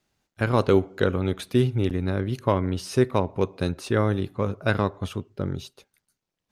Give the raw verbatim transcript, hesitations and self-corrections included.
Äratõukel on üks tehniline viga, mis segab potentsiaali ärakasutamist.